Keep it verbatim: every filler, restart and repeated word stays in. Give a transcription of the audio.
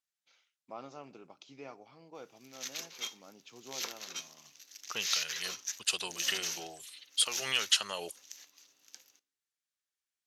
많은 사람들을 막 기대하고 한 거에 반면에 조금 많이 저조하지 않았나. 그러니까요. 이게 뭐 저도 이게 뭐 설국열차나 옥